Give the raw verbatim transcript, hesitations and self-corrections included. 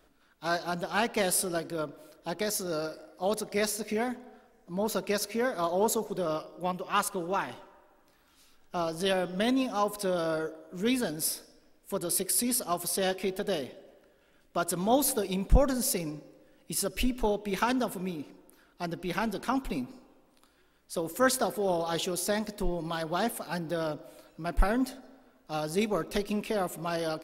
I, and I guess like uh, I guess uh, all the guests here, most guests here are also who uh, want to ask why. Uh, there are many of the reasons for the success of C I K today, but the most important thing is the people behind of me and behind the company. So first of all, I should thank to my wife and uh, my parents. Uh, they were taking care of my uh,